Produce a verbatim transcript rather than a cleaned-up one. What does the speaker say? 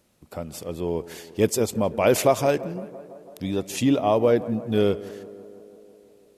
kannst. Also jetzt erstmal Ball flach halten. Wie gesagt, viel arbeiten, eine